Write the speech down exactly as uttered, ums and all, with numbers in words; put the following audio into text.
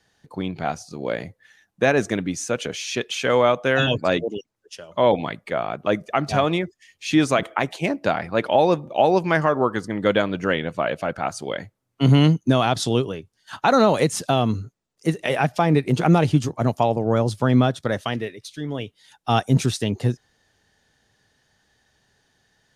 the queen passes away. That is going to be such a shit show out there. Oh, like, totally show. Oh my God. Like, I'm yeah. telling you, she is like, I can't die. Like, all of all of my hard work is going to go down the drain if I if I pass away. Mm-hmm. No, absolutely. I don't know. It's um, it, I find it. I'm not a huge. I don't follow the royals very much, but I find it extremely uh, interesting because